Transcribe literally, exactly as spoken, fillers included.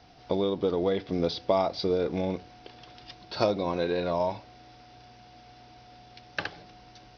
a little bit away from the spot so that it won't tug on it at all.